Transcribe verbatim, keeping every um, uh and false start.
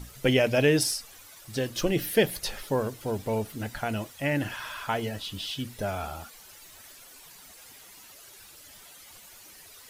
But yeah, that is the twenty-fifth for, for both Nakano and Hayashishita.